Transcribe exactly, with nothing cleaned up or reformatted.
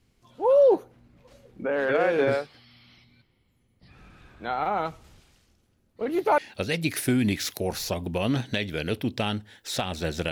Woo! There it is. Nuh-uh. Az egyik Főnix korszakban, negyvenöt után százezren